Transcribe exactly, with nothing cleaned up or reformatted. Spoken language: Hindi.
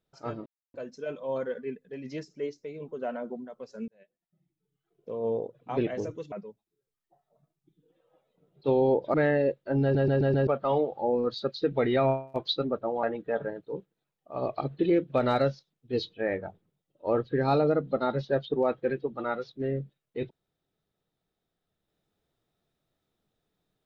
हाँ, कल्चरल और रिलीजियस प्लेस पे ही उनको जाना घूमना पसंद है। तो आप ऐसा बिल्कुल। कुछ बता दो। तो अब मैं न, न, न, न, बताऊं और सबसे बढ़िया ऑप्शन बताऊं प्लानिंग कर रहे हैं तो अ, आपके लिए बनारस बेस्ट रहेगा। और फिलहाल अगर बनारस से आप शुरुआत करें तो बनारस में एक